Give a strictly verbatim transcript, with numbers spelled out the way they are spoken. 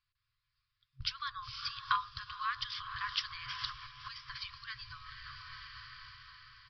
Giovanotti ha un tatuaggio sul braccio destro con questa figura di donna.